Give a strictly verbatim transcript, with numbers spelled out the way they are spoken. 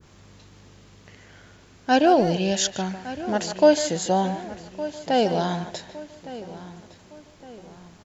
орел и решка морской сезон таиланд